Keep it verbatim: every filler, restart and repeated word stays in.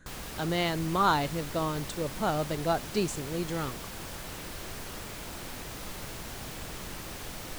A man might have gone to a pub and got decently drunk.